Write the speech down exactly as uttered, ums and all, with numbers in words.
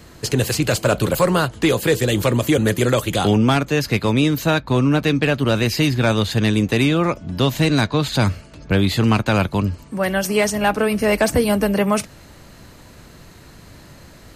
que necesitas para tu reforma, te ofrece la información meteorológica. Un martes que comienza con una temperatura de seis grados en el interior, doce en la costa. Previsión Marta Alarcón. Buenos días. En la provincia de Castellón tendremos